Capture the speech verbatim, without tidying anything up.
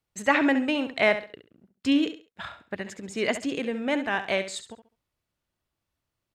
Så der har man ment, at de, hvordan skal man sige, altså de elementer af et sprog,